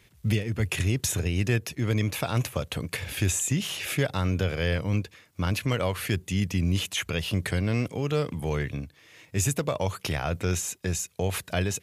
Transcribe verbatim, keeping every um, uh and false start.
Wer über Krebs redet, übernimmt Verantwortung. Für sich, für andere und manchmal auch für die, die nicht sprechen können oder wollen. Es ist aber auch klar, dass es oft alles